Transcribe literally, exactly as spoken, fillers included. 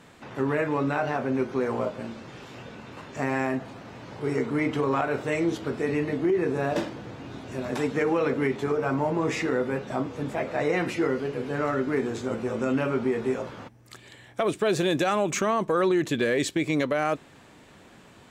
Iran will not have a nuclear weapon. And we agreed to a lot of things, but they didn't agree to that. And I think they will agree to it. I'm almost sure of it. I'm, in fact, I am sure of it. If they don't agree, there's no deal. There'll never be a deal. That was President Donald Trump earlier today speaking about